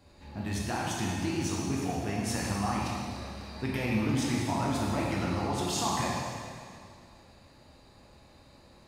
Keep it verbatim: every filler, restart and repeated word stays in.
and is doused in diesel before being set alight. The game loosely follows the regular laws of soccer.